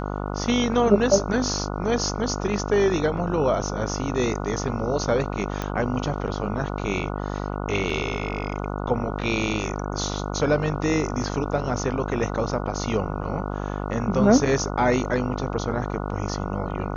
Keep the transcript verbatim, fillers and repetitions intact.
Sí, no, no es, no es, no es, no es triste, digámoslo as- así de, de ese modo, sabes que hay muchas personas que eh, como que s- solamente disfrutan hacer lo que les causa pasión, ¿no? Ujú. Entonces hay, hay muchas personas que pues dicen, no, yo